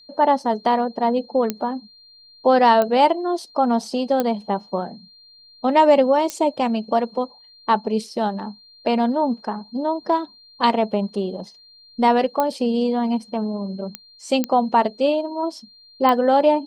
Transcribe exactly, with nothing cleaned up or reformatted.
para saltar otra disculpa por habernos conocido de esta forma. Una vergüenza que a mi cuerpo aprisiona, pero nunca, nunca arrepentidos de haber coincidido en este mundo, sin compartirnos la gloria